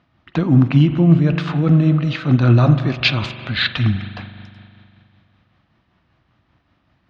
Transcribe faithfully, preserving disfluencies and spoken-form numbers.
Der Umgebung wird vornehmlich von der Landwirtschaft bestimmt.